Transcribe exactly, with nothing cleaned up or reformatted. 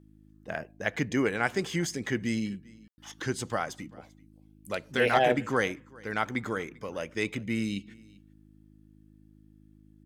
that that could do it. And I think Houston could be could surprise people. Like they're they not going to be great. They're not going to be great, but like they could be